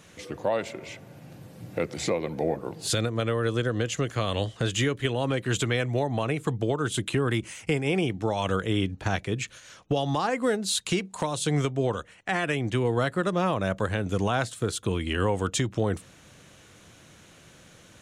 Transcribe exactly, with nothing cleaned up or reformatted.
It's the crisis at the southern border. Senate Minority Leader Mitch McConnell has G O P lawmakers demand more money for border security in any broader aid package, while migrants keep crossing the border, adding to a record amount apprehended last fiscal year, over two point four